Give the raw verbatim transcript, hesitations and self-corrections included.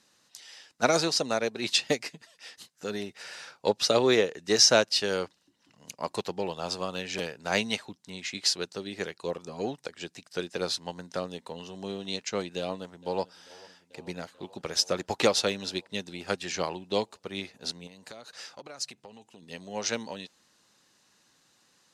Narazil som na rebríček, ktorý obsahuje desať, ako to bolo nazvané, že najnechutnejších svetových rekordov, takže tí, ktorí teraz momentálne konzumujú niečo, ideálne by bolo, keby na chvíľku prestali, pokiaľ sa im zvykne dvíhať žalúdok pri zmienkach. Obrázky ponúknuť nemôžem, oni